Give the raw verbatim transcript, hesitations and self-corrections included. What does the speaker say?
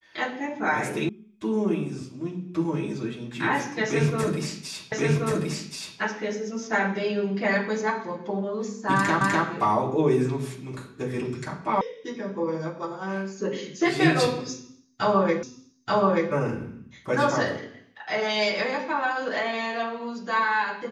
Até Mas vai. tem muito ruins, muito ruins hoje em dia. Eu As fico crianças bem não, triste, crianças bem não, triste. as crianças não sabem o que era coisa boa, o povo não sabe. Pica-pau, ou eles não, nunca viram pica-pau. Pica-pau era massa. Você Gente, pegou. Oi, oi. ah, pode Nossa, falar. é, eu ia falar, eram os da